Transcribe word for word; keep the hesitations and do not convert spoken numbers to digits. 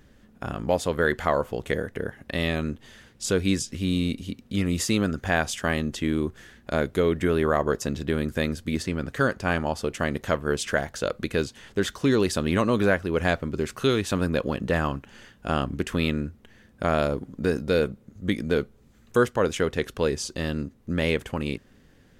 um, also a very powerful character. And so he's he, he you know you see him in the past trying to uh, go Julia Roberts into doing things, but you see him in the current time also trying to cover his tracks up, because there's clearly something, you don't know exactly what happened, but there's clearly something that went down um, between uh, the the the first part of the show takes place in May of twenty eighteen.